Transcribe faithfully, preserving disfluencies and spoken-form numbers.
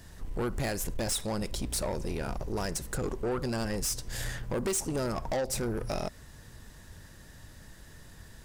WordPad is the best one. It keeps all the uh, lines of code organized. We're basically going to alter uh,